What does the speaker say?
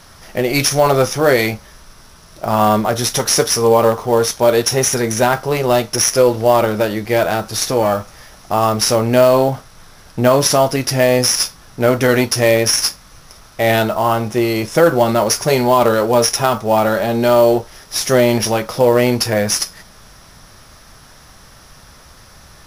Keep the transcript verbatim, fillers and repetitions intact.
And each one of the three, um, I just took sips of the water, of course, but it tasted exactly like distilled water that you get at the store. Um, so no, no salty taste, no dirty taste. And on the third one, that was clean water, it was tap water, and no strange, like, chlorine taste.